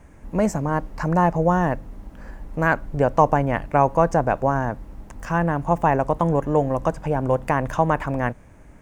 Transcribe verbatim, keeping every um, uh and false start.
ไม่สามารถทำได้เพราะว่านะเดี๋ยวต่อไปเนี่ยเราก็จะแบบว่าค่าน้ำค่าไฟเราก็ต้องลดลงเราก็จะพยายามลดการเข้ามาทำงาน